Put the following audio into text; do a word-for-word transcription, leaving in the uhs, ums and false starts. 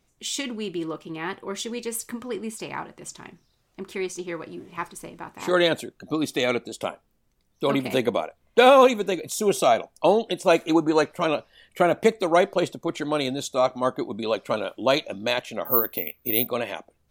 should we be looking at, or should we just completely stay out at this time? I'm curious to hear what you have to say about that. Short answer, completely stay out at this time. Don't okay. even think about it. Don't even think. It's suicidal. It's like, it would be like trying to trying to pick the right place to put your money in this stock market would be like trying to light a match in a hurricane. It ain't going to happen.